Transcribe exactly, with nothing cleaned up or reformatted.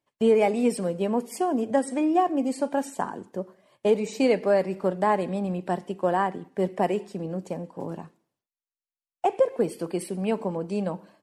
di realismo e di emozioni da svegliarmi di soprassalto e riuscire poi a ricordare i minimi particolari per parecchi minuti ancora. È per questo che sul mio comodino